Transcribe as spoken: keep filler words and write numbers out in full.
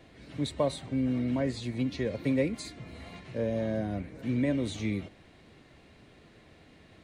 Um espaço com mais de vinte atendentes, é, em menos de